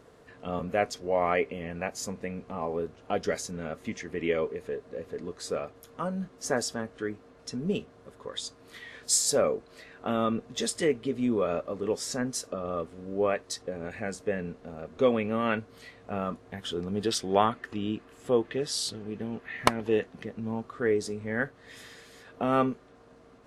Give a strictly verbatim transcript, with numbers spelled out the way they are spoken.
Um, that's why, and that's something I'll address in a future video if it if it looks uh, unsatisfactory to me, of course. So, um, just to give you a, a little sense of what uh, has been uh, going on, um, actually, let me just lock the focus so we don't have it getting all crazy here. Um,